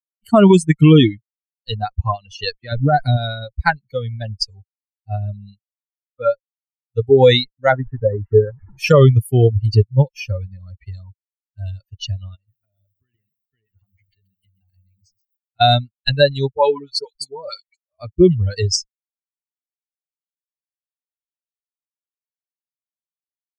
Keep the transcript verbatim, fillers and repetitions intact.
kind of was the glue in that partnership. You had Ra- uh, Pant going mental, um, but the boy, Ravi Jadeja, showing the form he did not show in the I P L uh, for Chennai. Um, and then your bowlers got to work. Uh, Bumrah is...